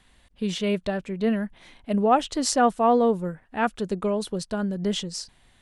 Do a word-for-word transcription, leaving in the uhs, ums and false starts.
He shaved after dinner and washed hisself all over after the girls was done the dishes.